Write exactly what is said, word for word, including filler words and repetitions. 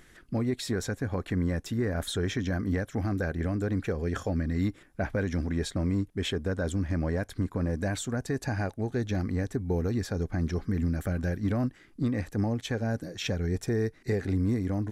ما یک سیاست حاکمیتی افزایش جمعیت رو هم در ایران داریم که آقای خامنه‌ای رهبر جمهوری اسلامی به شدت از اون حمایت میکنه. در صورت تحقق جمعیت بالای صد و پنجاه میلیون نفر در ایران، این احتمال چقدر شرایط اقلیمی ایران رو